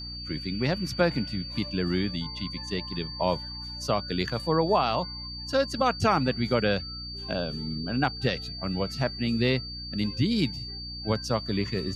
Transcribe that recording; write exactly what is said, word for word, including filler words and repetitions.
proofing. We haven't spoken to Piet le Roux, the chief executive of Sakeliga, for a while. So it's about time that we got a um, an update on what's happening there and indeed what Sakeliga is